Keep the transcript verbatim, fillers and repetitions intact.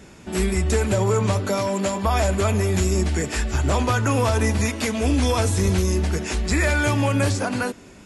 Nilitenda wema kaona baya ndo nilipe. Anaomba dua riziki Mungu asinipe. Jia leo muonesha na